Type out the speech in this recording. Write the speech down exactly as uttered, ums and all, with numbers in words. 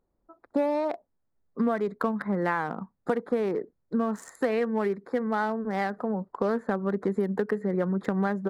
que morir congelado, porque no sé, morir quemado me da como cosa, porque siento que sería mucho más